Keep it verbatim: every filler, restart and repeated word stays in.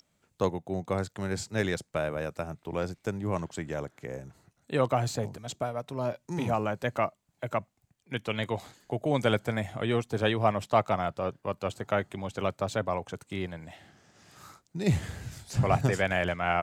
toukokuun kahdeskymmenesneljäs päivä ja tähän tulee sitten juhannuksen jälkeen. Joo, kahdeskymmenesseitsemäs päivä tulee pihalle, että eka, eka nyt on niinku, kun kuuntelette, niin on justi se juhannus takana ja toivottavasti kaikki muisti laittaa sebalukset kiinni, niin niin. Kun lähtii veneilemään